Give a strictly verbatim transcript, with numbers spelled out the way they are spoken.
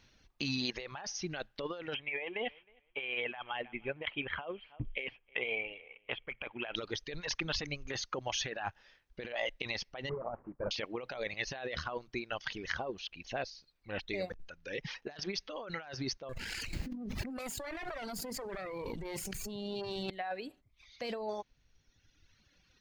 Y demás, sino a todos los niveles, eh, la maldición de Hill House es eh, espectacular. Lo cuestión es que no sé en inglés cómo será, pero en España llegó así, pero seguro que en inglés será The Haunting of Hill House, quizás. Me lo estoy sí. inventando, ¿eh? ¿La has visto o no la has visto? Me suena, pero no estoy segura de, de si sí la vi. Pero